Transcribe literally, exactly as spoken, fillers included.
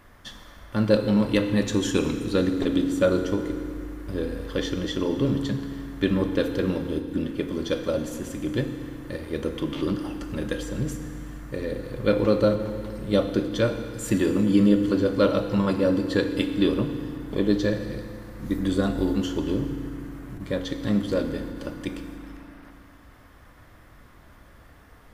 Ben de onu yapmaya çalışıyorum. Özellikle bilgisayarda çok e, haşır neşir olduğum için bir not defterim oluyor. Günlük yapılacaklar listesi gibi e, ya da to-do'nun artık ne derseniz. E, ve orada yaptıkça siliyorum. Yeni yapılacaklar aklıma geldikçe ekliyorum. Böylece bir düzen olmuş oluyor. Gerçekten güzel bir taktik.